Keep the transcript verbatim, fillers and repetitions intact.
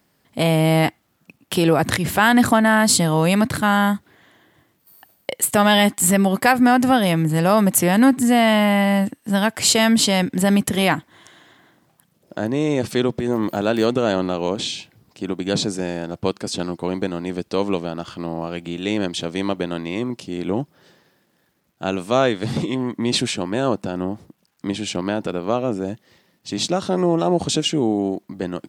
כאילו, הדחיפה הנכונה, שרואים אותך, זאת אומרת, זה מורכב מאוד דברים, זה לא מצוינות, זה, זה רק שם שזה מטריה. אני אפילו פתאום, עלה לי עוד רעיון לראש, כאילו בגלל שזה, לפודקאסט שלנו קוראים בינוני וטוב לו, ואנחנו הרגילים, הם שווים הבינוניים, כאילו, הלוואי, ואם מישהו שומע אותנו, מישהו שומע את הדבר הזה, שישלח לנו למה הוא חושב שהוא,